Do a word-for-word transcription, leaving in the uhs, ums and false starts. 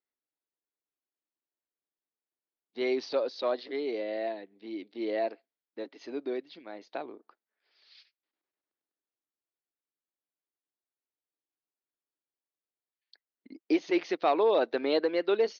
Veio só, só de ver, é, vi- vieram. Deve ter sido doido demais, tá louco. Esse aí que você falou, ó, também é da minha adolescência.